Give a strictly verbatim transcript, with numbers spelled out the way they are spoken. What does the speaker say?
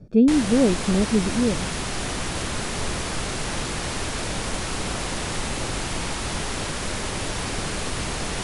Dane's voice met his ear.